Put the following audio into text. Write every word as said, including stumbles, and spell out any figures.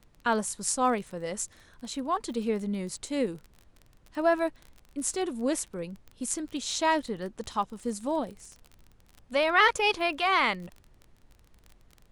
Alice was sorry for this, as she wanted to hear the news too. However, instead of whispering, he simply shouted at the top of his voice. "They're at it again!"